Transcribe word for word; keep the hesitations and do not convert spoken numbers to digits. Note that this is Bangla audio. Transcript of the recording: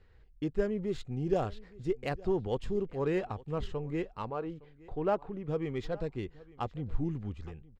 এতে আমি বেশ নিরাশ যে এত বছর পরে আপনার সঙ্গে আমার এই খোলাখুলিভাবে মেশাটাকে আপনি ভুল বুঝলেন।